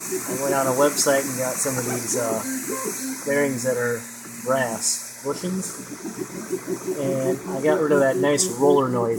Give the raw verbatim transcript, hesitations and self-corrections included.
I went on a website and got some of these uh, bearings that are brass bushings, and I got rid of that nice roller noise.